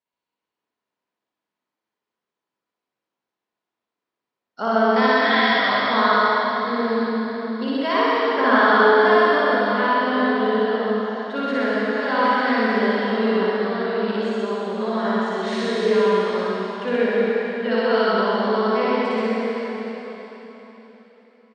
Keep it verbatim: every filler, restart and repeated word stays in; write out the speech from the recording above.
呃，大概的话，嗯，应该吧。我在和我的家人，我觉得就是快到圣诞节的时候，有很多很有意思的活动啊、集市这样的，就是对，会有很多活动。但是其实